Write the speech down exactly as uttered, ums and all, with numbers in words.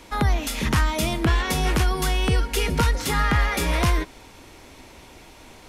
I admire the way you keep on trying.